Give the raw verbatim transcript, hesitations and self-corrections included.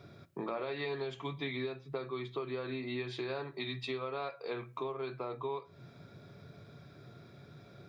Garaien eskutik idatzitako historiari ihesean iritsi gara elkorretako